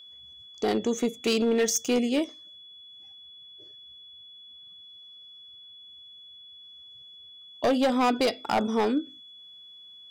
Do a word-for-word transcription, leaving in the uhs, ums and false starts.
Ten to fifteen minutes के लिए। और यहाँ पे अब हम